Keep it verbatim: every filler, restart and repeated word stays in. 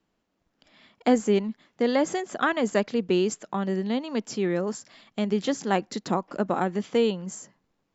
as in the lessons aren't exactly based on the learning materials and they just like to talk about other things